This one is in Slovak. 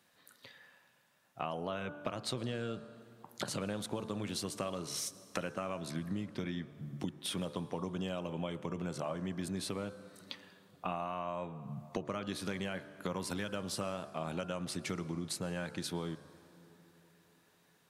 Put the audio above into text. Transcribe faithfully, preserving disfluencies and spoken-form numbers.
Ale pracovne sa venujem skôr tomu, že sa stále stretávam s ľuďmi, ktorí buď sú na tom podobne, alebo majú podobné záujmy biznisové. A popravde si tak nejak rozhliadam sa a hľadám si čo do budúcna nejaký svoj